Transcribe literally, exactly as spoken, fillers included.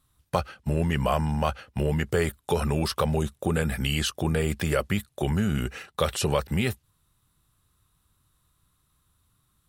Pappa, muumimamma, muumipeikko, nuuskamuikkunen, niiskuneiti ja pikkumyy katsovat miet...